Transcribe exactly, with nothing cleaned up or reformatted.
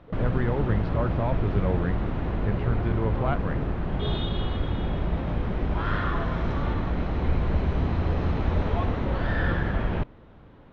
Every O-ring starts off as an O-ring and turns into a flat ring.